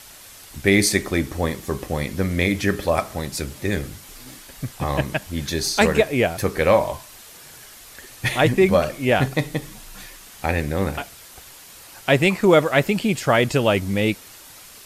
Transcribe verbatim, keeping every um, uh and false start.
basically point for point the major plot points of Dune. Um, he just sort get, of yeah. took it all. I think, but, yeah. I didn't know that. I, I think whoever, I think he tried to like make